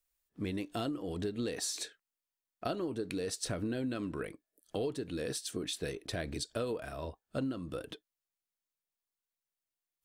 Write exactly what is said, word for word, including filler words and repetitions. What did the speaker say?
meaning unordered list. Unordered lists have no numbering. Ordered lists, for which the tag is O L, are numbered.